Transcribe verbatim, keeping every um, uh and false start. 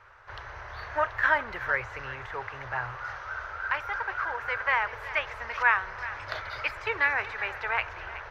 What kind of racing are you talking about? I set up a course over there with stakes in the ground. It's too narrow to race directly.